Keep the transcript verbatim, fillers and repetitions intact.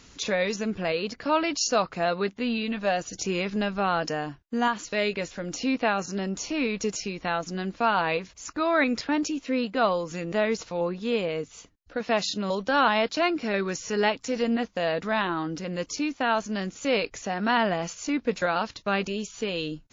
chose and played college soccer with the University of Nevada, Las Vegas from two thousand two to two thousand five, scoring twenty-three goals in those four years. Professional Diachenko was selected in the third round in the two thousand six M L S Superdraft by D C